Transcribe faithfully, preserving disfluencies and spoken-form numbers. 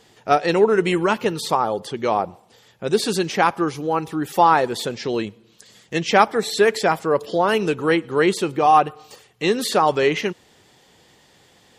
uh, in order to be reconciled to God. Uh, this is in chapters one through five, essentially. In chapter six, after applying the great grace of God in salvation,